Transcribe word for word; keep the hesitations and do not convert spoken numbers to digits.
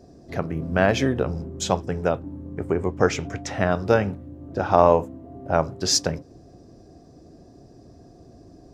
can be measured, and something that if we have a person pretending to have um, distinct